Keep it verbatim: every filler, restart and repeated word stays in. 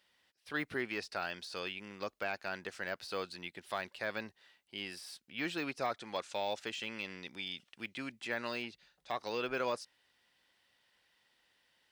three previous times, so you can look back on different episodes and you can find Kevin. He's usually we talk to him about fall fishing, and we we do generally talk a little bit about